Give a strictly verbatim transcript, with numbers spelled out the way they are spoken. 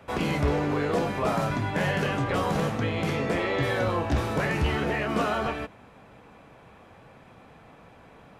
Eagle will fly, and it's gonna be hell when you hear mother.